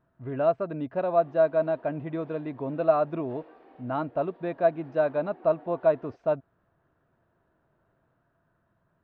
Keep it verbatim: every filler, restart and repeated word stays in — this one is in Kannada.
ವಿಳಾಸದ ನಿಖರವಾದ ಜಾಗನ ಕಂಡುಹಿಡಿಯೋದ್ರಲ್ಲಿ ಗೊಂದಲ ಆದ್ರೂ ನಾನ್ ತಲುಪ್ಬೇಕಾಗಿದ್ದ ಜಾಗನ ತಲುಪೋಕಾಯ್ತು ಸದ್